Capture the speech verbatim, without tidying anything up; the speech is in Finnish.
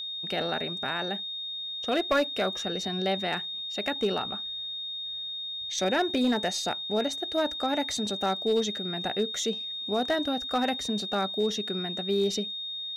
kellarin päälle. Se oli poikkeuksellisen leveä sekä tilava. Sodan piinatessa vuodesta tuhatkahdeksansataakuusikymmentäyksi vuoteen tuhatkahdeksansataakuusikymmentäviisi